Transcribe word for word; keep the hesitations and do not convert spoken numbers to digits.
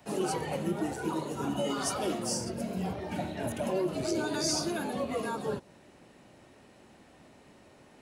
Because of Namibia's leaving the United States after all these years.